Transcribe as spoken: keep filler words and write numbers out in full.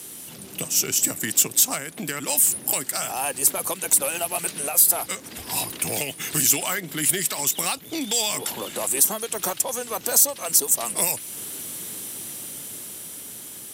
Das ist ja wie zu Zeiten der Luftbrücke. Ja, diesmal kommt der Knollen aber mit dem Laster. Äh, pardon, wieso eigentlich nicht aus Brandenburg? Oh, da weiß man mit der Kartoffeln was Besseres anzufangen. Oh.